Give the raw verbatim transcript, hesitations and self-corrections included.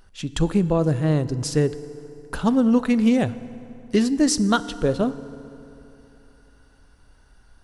She took him by the hand and said, "Come and look in here. Isn't this much better?"